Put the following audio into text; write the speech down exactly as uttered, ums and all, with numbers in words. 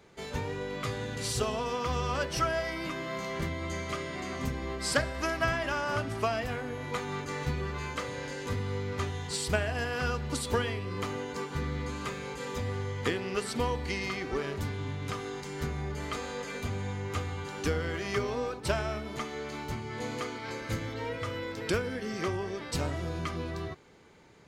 Saw a train set the night on fire, smelled the spring in the smoky wind. Dirty old town, dirty old town.